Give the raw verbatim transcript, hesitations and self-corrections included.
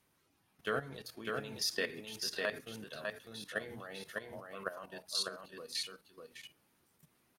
During its weakening stage, the typhoon developed extreme rain all around its circulation.